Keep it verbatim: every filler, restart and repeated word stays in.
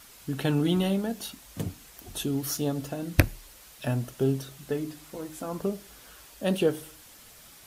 You can rename it to C M ten and build date, for example, and you have